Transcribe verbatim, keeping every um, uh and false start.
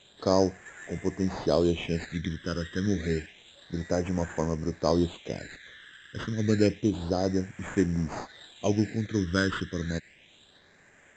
Cal, com potencial e a chance de gritar até morrer, gritar de uma forma brutal e eficaz. Essa é uma banda pesada e feliz, algo controverso para uma